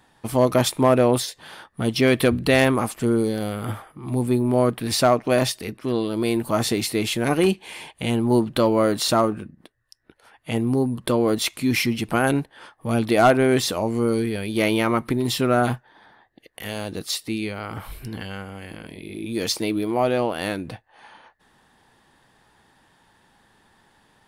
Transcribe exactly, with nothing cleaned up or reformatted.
forecast models, majority of them after uh, moving more to the southwest, it will remain quasi-stationary and move towards south and move towards Kyushu, Japan, while the others over uh, Yaeyama Peninsula, uh, that's the uh, uh, U S Navy model, and